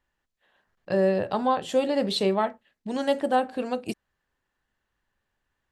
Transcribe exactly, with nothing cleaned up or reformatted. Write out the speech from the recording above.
Ee, ama şöyle de bir şey var. Bunu ne kadar kırmak